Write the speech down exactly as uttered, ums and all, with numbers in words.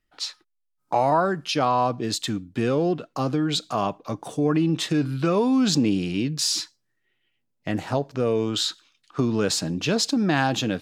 Our job is to build others up according to those needs and help those who listen. Just imagine if